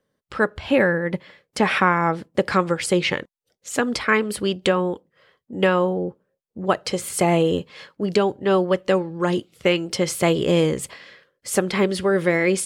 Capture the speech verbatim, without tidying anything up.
prepared to have the conversation. Sometimes we don't know what to say. We don't know what the right thing to say is. Sometimes we're very